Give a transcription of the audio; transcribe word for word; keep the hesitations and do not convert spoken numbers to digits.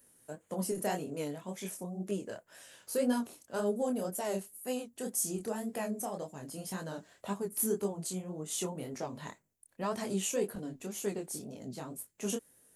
东西在里面，然后是封闭的。所以呢，呃，蜗牛在非就极端干燥的环境下呢，它会自动进入休眠状态，然后它一睡可能就睡个几年这样子，就是